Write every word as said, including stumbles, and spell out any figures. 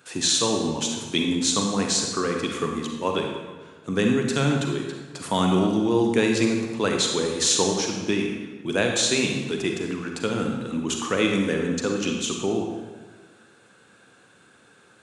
His soul must have been in some way separated from his body, and then returned to it to find all the world gazing at the place where his soul should be, without seeing that it had returned and was craving their intelligent support.